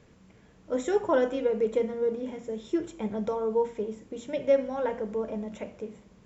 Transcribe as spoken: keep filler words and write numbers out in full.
a show quality rabbit generally has a huge and adorable face which make them more likeable and attractive